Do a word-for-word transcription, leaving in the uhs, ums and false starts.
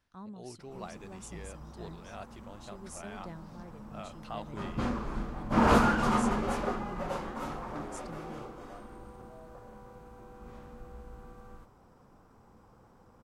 欧洲来的那些货轮啊、集装箱船啊，呃，它会。